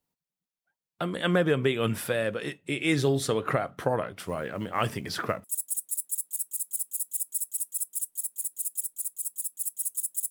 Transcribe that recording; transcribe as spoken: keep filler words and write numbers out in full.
I mean, maybe I'm being unfair, but it, it is also a crap product, right? I mean, I think it's a crap